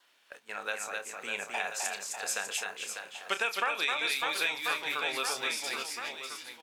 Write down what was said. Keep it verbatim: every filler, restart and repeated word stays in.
You know, that's you know, like that's being like, a pest, essentially. essentially. But that's but probably, that's probably using for people listening to